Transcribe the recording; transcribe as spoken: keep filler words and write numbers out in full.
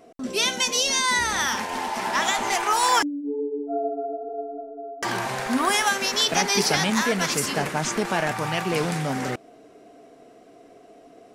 ¡Bienvenida! ¡Háganle rol! Nueva minita. Prácticamente nos escapaste para ponerle un nombre.